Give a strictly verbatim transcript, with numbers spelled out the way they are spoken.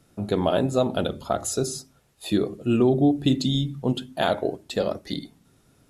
gemeinsam eine Praxis für Logopädie und Ergotherapie.